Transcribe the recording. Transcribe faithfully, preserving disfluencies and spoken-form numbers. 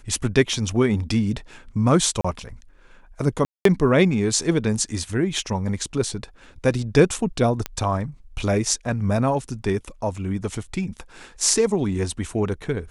His predictions were indeed most startling, and the contemporaneous evidence is very strong and explicit that he did foretell the time, place, and manner of the death of Louis the fifteenth, several years before it occurred.